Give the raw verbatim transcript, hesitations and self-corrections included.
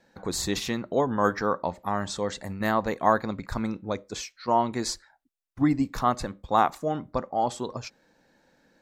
acquisition or merger of ironSource, and now they are going to be becoming like the strongest three D content platform, but also a